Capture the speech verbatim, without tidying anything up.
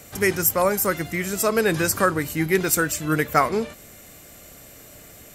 Activate Dispelling so I can Fusion Summon and discard with Hugin to search Runic Fountain.